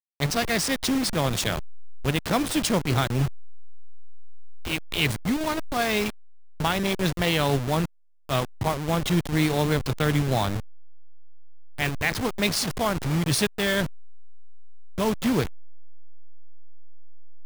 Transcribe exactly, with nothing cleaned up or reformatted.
it's like I said two weeks ago on the show. When it comes to trophy hunting, if, if you want to play My Name is Mayo one, uh, part one, two, three, all the way up to thirty-one, and that's what makes it fun for you to sit there, go do it.